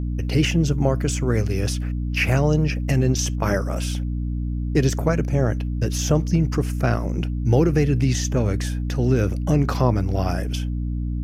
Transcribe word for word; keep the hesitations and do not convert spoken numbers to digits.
Meditations of Marcus Aurelius challenge and inspire us. It is quite apparent that something profound motivated these Stoics to live uncommon lives.